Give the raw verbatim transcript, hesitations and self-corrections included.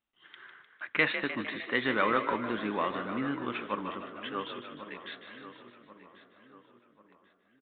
Aquesta consisteix a veure com desiguals en mida dues formes en funció del seu context.